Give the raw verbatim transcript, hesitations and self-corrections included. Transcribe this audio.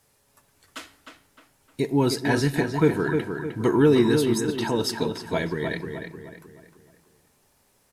It was, it was as if it as quivered, if it quivered, but really this was the telescope vibrating. vibrating.